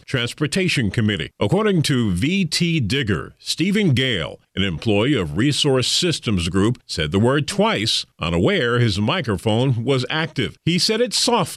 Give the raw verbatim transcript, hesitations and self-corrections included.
Transportation Committee. According to V T Digger, Stephen Gale, an employee of Resource Systems Group, said the word twice, unaware his microphone was active. He said it softly